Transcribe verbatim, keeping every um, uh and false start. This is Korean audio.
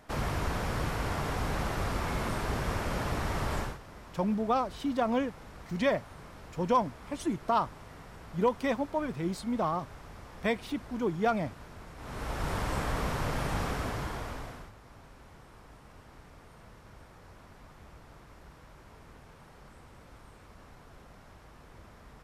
정부가 시장을 규제, 조정할 수 있다. 이렇게 헌법에 돼 있습니다. 백십구 조 이 항에.